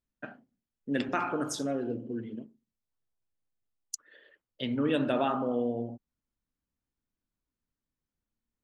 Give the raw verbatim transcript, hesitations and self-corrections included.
nel Parco Nazionale del Pollino, e noi andavamo